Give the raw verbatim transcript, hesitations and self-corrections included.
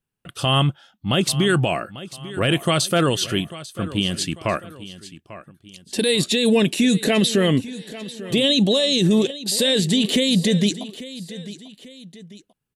Com, Mike's Beer Bar, right across Federal Street from P N C Park. Today's J one Q comes from Danny Blay, who says D K did the